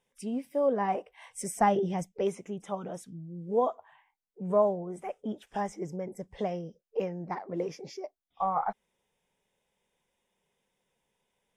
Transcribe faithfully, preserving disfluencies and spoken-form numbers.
Do you feel like society has basically told us what roles that each person is meant to play in that relationship? Uh,